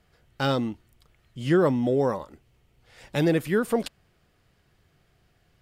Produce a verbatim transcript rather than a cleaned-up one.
um, you're a moron. And then if you're from